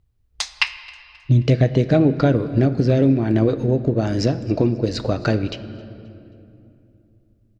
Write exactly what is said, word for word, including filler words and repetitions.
Ninteekateeka ngu Karo nakuzaara omwana we ow'okubanza nk'omu kwezi kwa kabiri.